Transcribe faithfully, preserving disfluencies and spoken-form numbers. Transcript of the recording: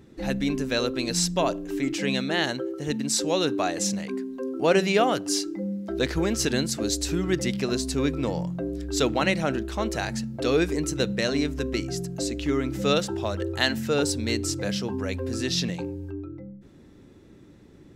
had been developing a spot featuring a man that had been swallowed by a snake. What are the odds? The coincidence was too ridiculous to ignore, so one eight hundred Contacts dove into the belly of the beast, securing first pod and first mid special brake positioning.